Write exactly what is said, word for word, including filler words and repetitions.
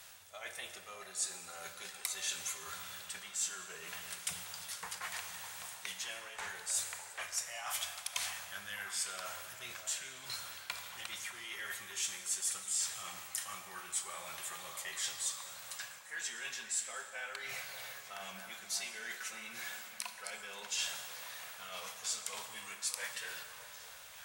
I think the boat is in a good position for to be surveyed. The generator is, is aft, and there's uh, I think two, maybe three air conditioning systems um, on board as well in different locations. Here's your engine start battery. Um, you can see very clean, dry bilge. Uh, this is a boat we would expect to